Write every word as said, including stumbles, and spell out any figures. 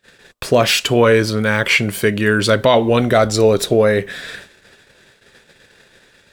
plush toys and action figures. I bought one Godzilla toy